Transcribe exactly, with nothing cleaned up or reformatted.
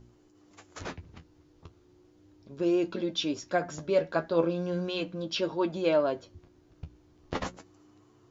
Выключись, как Сбер, который не умеет ничего делать.